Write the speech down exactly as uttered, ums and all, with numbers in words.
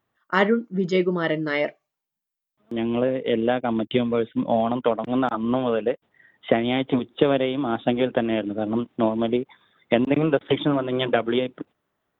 അരുൺ വിജയകുമാരൻ നായർ. ഞങ്ങൾ എല്ലാ കമ്മിറ്റി മെമ്പേഴ്സും ഓണം തുടങ്ങുന്ന അന്ന് മുതൽ ശനിയാഴ്ച ഉച്ച വരെയും ആശങ്കയിൽ തന്നെയായിരുന്നു. കാരണം നോർമലി എന്തെങ്കിലും റെസ്ട്രിക്ഷൻ വന്നു കഴിഞ്ഞാൽ ഡബ്ല്യു ഐ